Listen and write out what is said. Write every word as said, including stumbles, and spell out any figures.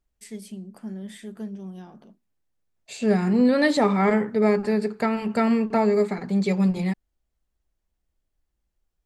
事情可能是更重要的。是啊，你说那小孩儿对吧？这这刚刚到这个法定结婚年龄。